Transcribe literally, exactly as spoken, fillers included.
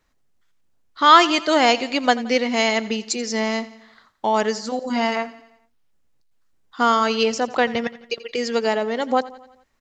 हाँ ये तो है, क्योंकि मंदिर है, बीचेस हैं और जू है। हाँ ये सब करने में, एक्टिविटीज वगैरह में ना बहुत